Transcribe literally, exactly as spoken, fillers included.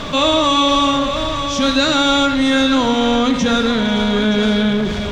شدم یه نوکره